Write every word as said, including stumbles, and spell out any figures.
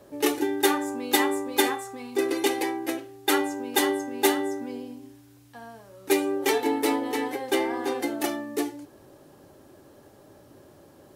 Ask me, ask me, ask me. Ask me, ask me, ask me. Oh.